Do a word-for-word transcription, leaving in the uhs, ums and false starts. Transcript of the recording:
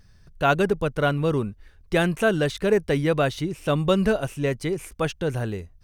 कागदपत्रांवरून त्यांचा लष्कर ए तैयबाशी संबंध असल्याचे स्पष्ट झाले.